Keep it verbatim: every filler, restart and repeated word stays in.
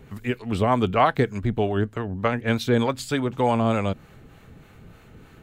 it was on the docket and people were, were and saying, let's see what's going on in a